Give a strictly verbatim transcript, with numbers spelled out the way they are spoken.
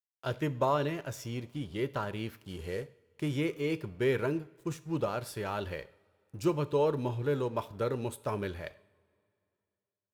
اطباء نے اسیر کی یہ تعریف کی ہے کہ یہ ایک بے رنگ خوشبودار سیال ہے جو بطور محلل و مخدر مستعمل ہے۔